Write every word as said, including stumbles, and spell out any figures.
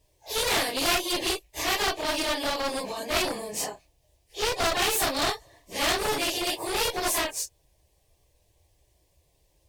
किन हामीलाई यी बित्थामा पहिरन लगाउनु भन्दै हुनुहुन्छ? के तपाईसँग राम्रो देखिने कुनै पोसाक